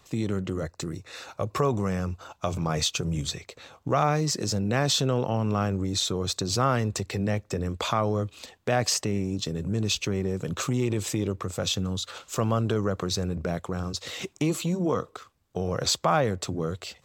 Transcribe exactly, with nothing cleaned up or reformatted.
Theater Directory, a program of Maestra Music. Rise is a national online resource designed to connect and empower backstage and administrative and creative theater professionals from underrepresented backgrounds. If you work or aspire to work